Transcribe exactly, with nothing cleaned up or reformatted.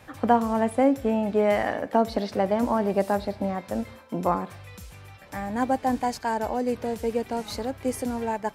Xudo xolasa, keyingi topshirishlarda ham oliyga topshirish niyatim bor. Navbatdan tashqari oliy toifaga topshirib, test sinovlarida